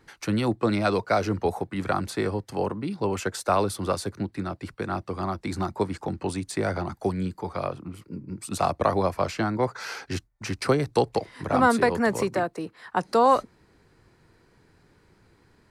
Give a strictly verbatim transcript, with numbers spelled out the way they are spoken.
čo neúplne ja dokážem pochopiť v rámci jeho tvorby, lebo však stále som zaseknutý na tých penátoch a na tých znakových kompozíciách a na koníkoch a záprahu a fašiangoch, že, že čo je toto v rámci jeho tvorby. Mám pekné citáty. A to